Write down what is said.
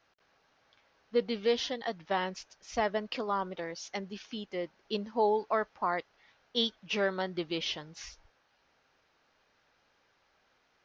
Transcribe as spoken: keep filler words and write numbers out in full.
The division advanced seven kilometers and defeated, in whole or part, eight German divisions.